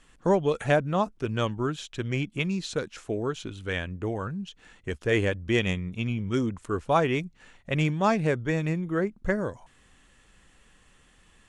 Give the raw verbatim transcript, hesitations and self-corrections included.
Hurlbut had not the numbers to meet any such force as Van Dorn's if they had been in any mood for fighting, and he might have been in great peril.